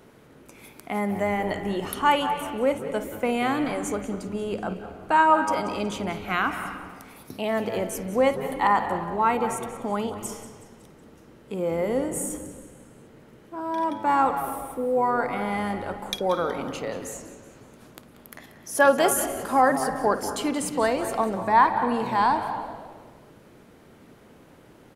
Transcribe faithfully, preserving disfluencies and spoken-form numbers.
And then the height with the fan is looking to be about an inch and a half. And its width at the widest point is about four and a quarter inches. So this card supports two displays. On the back we have